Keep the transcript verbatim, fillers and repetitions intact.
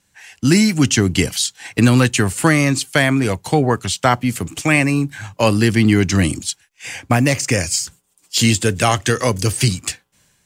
Lead with your gifts and don't let your friends, family, or coworkers stop you from planning or living your dreams. My next guest, she's the doctor of defeat.